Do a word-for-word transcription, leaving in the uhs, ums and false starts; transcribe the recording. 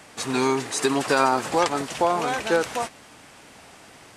C'était monté à quoi, vingt-trois, vingt-quatre?